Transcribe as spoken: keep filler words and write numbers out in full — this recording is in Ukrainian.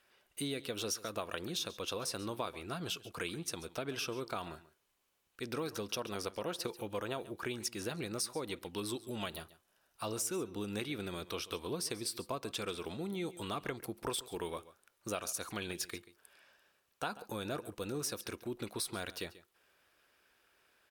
І, як я вже згадав раніше, почалася нова війна між українцями та більшовиками. Підрозділ чорних запорожців обороняв українські землі на сході, поблизу Уманя. Але сили були нерівними, тож довелося відступати через Румунію у напрямку Проскурова. Зараз це Хмельницький. Так УНР опинилися в трикутнику смерті.